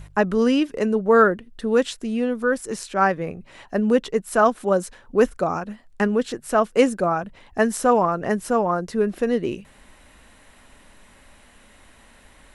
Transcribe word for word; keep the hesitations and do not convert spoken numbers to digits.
I believe in the Word to which the universe is striving, and which itself was with God, and which itself is God, and so on and so on to infinity.